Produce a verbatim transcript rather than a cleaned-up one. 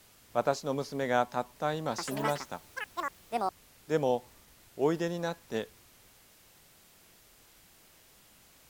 私の娘がたった今死にました。でも、でもおいでになって